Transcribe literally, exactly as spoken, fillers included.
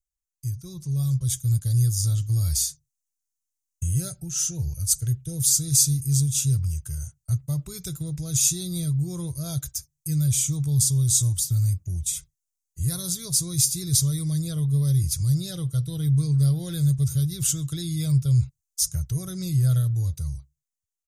И тут лампочка наконец зажглась. Я ушел от скриптов сессий из учебника, от попыток воплощения гуру-акт и нащупал свой собственный путь. Я развил свой стиль и свою манеру говорить, манеру, которой был доволен и подходившую клиентам, с которыми я работал.